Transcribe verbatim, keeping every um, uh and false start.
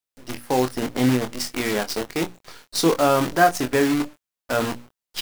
default in any of these areas. Okay, so um, that's a very um,